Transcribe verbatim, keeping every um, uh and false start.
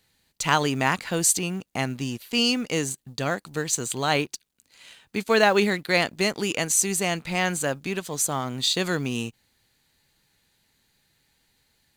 Tally Mac hosting, and the theme is Dark versus Light. Before that, we heard Grant Bentley and Suzanne Panza, beautiful song, Shiver Me.